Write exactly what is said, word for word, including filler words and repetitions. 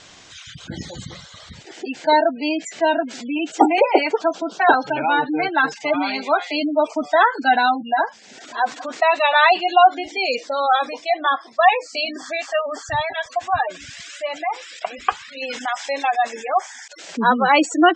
इकर बीच कर बीच में एक ठो खुटा ओकर बाद में लास्ट में एगो तीन गो खुटा गड़ाउला। अब खुटा गड़ाई गेलो दीदी तो अभी के नापबै तीन फीट ऊंचाई रखबै से में नापे लगा लियो। अब ऐसनो